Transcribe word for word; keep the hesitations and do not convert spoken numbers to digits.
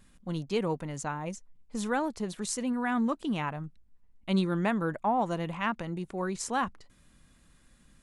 When he did open his eyes, his relatives were sitting around looking at him, and he remembered all that had happened before he slept.